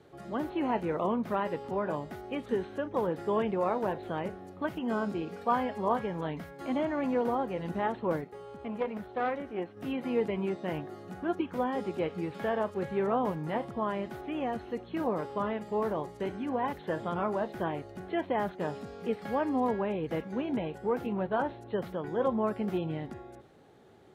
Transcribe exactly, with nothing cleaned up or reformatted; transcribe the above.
Once you have your own private portal, it's as simple as going to our website, clicking on the Client Login link, and entering your login and password. And getting started is easier than you think. We'll be glad to get you set up with your own NetClient C S Secure client portal that you access on our website. Just ask us. It's one more way that we make working with us just a little more convenient.